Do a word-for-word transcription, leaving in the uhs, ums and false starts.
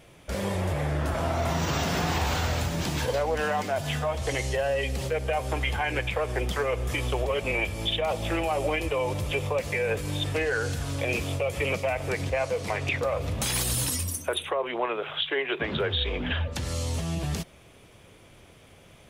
I went around that truck and a guy stepped out from behind the truck and threw a piece of wood and it shot through my window just like a spear and stuck in the back of the cab of my truck. That's probably one of the stranger things I've seen.